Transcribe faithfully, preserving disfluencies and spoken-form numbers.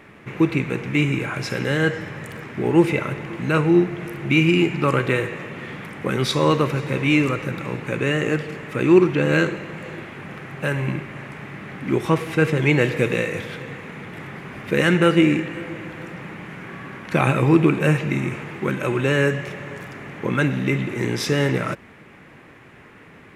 كتبت به حسنات ورفعت له به درجات، وإن صادف كبيرة أو كبائر فيرجى أن يخفف من الكبائر. فينبغي تعهد الأهل والأولاد ومن للإنسان